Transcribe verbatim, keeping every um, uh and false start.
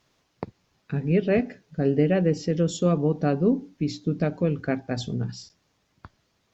Agirrek galdera deserosoa bota du piztutako elkartasunaz.